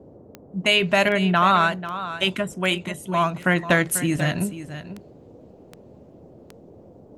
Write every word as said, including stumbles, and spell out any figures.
they better they not, not make us wait this long for a third, for a third season. season.